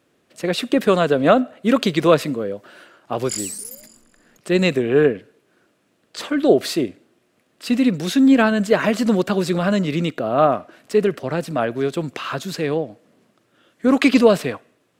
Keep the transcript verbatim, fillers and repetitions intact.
제가 쉽게 표현하자면 이렇게 기도하신 거예요. 아버지, 쟤네들 철도 없이 지들이 무슨 일 하는지 알지도 못하고 지금 하는 일이니까 쟤들 벌하지 말고요, 좀 봐주세요. 이렇게 기도하세요.